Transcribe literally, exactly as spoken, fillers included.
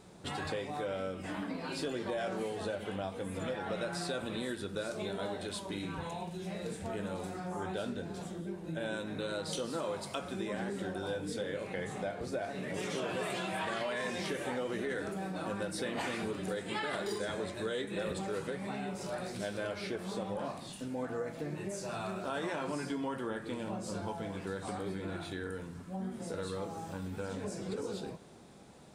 To take uh, silly dad roles after Malcolm in the Middle, but that's seven years of that, and I would just be, you know, redundant. And uh, so no, it's up to the actor to then say, okay, that was that. Now I am shifting over here, and then same thing with Breaking Bad. That was great, that was terrific, and now shift somewhere else. And more directing? Uh, yeah, I want to do more directing. I'm, I'm hoping to direct a movie next year and that I wrote, and uh, so we'll see.